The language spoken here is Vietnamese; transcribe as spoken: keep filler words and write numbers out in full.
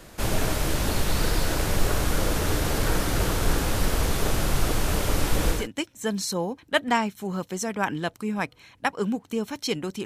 Diện tích, dân số, đất đai phù hợp với giai đoạn lập quy hoạch, đáp ứng mục tiêu phát triển đô thị